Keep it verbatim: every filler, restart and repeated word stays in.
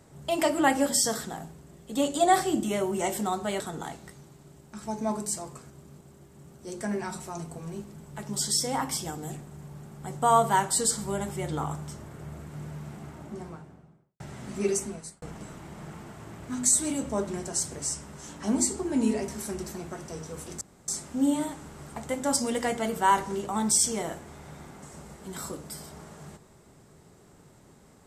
En kyk hoe lyk jou gesig nou. Het jy enige idee hoe jy vanaand by jou gaan lyk? Ag, wat maak dit saak? Jy kan in elk geval nie kom nie. Ek moes gesê ek's jammer. My pa werk soos gewoonlik weer laat. Ja man, ek weet is nie jou skuld nie. Maar ek sweer jou pa doen dit as fris. Hy moes op 'n manier uitgevind het van die partytjie of iets. Nee, ek dink daar's moeilikheid by die werk met die A N C en goed.